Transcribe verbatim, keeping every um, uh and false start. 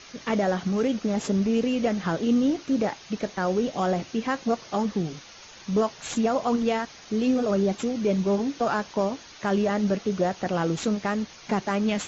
adalah muridnya sendiri dan hal ini tidak diketahui oleh pihak Bok Ong Hu. Bok Xiao Ong Ya, Ling Loyacu dan Gong Toako, kalian bertiga terlalu sungkan, katanya